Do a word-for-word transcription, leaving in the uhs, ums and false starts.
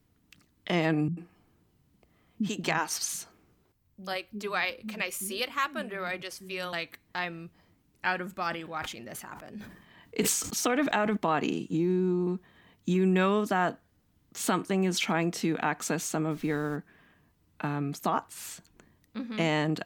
And he gasps. Like, do I, can I see it happen, or do I just feel like I'm out of body watching this happen? It's sort of out of body. You, you know that something is trying to access some of your um, thoughts, mm-hmm. and